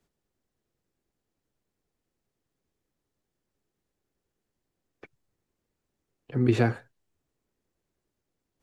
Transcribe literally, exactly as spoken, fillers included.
En visaje.